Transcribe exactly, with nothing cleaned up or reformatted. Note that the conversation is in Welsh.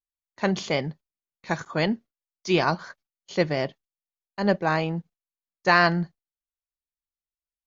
cynllun, cychwyn, diolch, llyfr, yn y blaen, Dan.